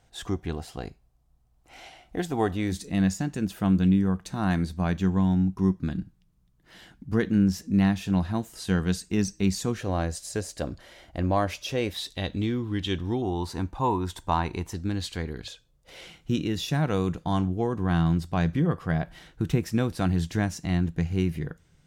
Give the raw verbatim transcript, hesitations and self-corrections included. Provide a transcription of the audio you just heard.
scrupulously. Here's the word used in a sentence from the New York Times by Jerome Groopman. Britain's National Health Service is a socialized system, and Marsh chafes at new rigid rules imposed by its administrators. He is shadowed on ward rounds by a bureaucrat who takes notes on his dress and behavior.